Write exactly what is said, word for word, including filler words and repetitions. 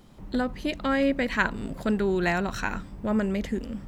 แล้วพี่อ้อยไปถามคนดูแล้วเหรอคะว่ามันไม่ถึง